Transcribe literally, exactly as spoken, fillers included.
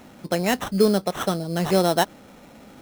acompanyats d'una persona major d'edat